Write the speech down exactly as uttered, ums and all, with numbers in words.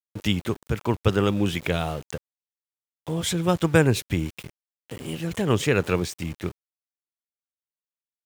sentito per colpa della musica alta. Ho osservato bene Speke. In realtà non si era travestito.